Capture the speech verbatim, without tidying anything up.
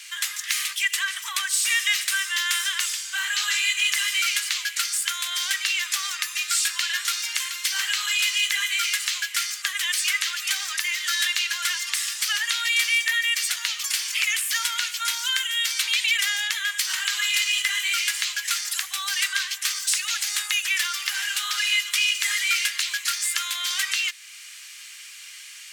که تنها عاشقت منم. برای دیدن تو ثانیه ها رو میشمارم، برای دیدن تو من از یه دنیا دل میبرم، برای دیدن تو هزار بار میمیرم، برای دیدن تو دوباره من جون میگیرم، برای دیدن تو ثانیه